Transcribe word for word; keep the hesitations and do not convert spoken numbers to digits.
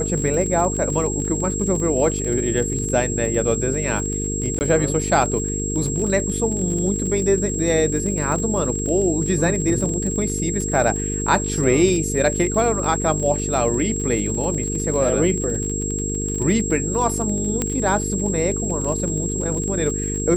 é bem legal, cara. Mano, o que eu mais curto de Overwatch, eu, eu já fiz design, né, e adoro desenhar. Então já vi, sou chato. Os bonecos são muito bem de, de, desenhados, mano. Pô, os designs deles são muito reconhecíveis, cara. A Tracer, aquele, qual é aquela morte lá? Ripley, o nome? Esqueci agora. É, Reaper. Reaper, nossa, muito irado esse boneco, mano. Nossa, é muito, é muito maneiro. Eu,